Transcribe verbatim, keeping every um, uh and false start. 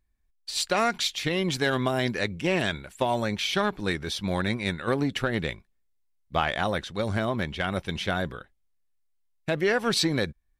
Stocks change their mind again, falling sharply this morning in early trading. By Alex Wilhelm and Jonathan Scheiber. Have you ever seen a